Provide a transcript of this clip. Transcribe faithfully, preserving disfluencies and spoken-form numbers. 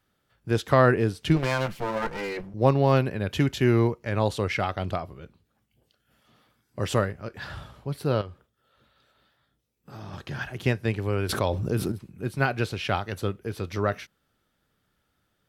This card is two mana for a one one and a two two, and also a shock on top of it. Or sorry, what's the... Oh, God, I can't think of what it's called. It's, it's not just a shock. It's a it's a direction.